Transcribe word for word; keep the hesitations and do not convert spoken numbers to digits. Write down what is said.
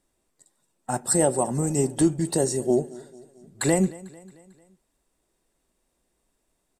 Après avoir mené deux buts à zéro, Glenn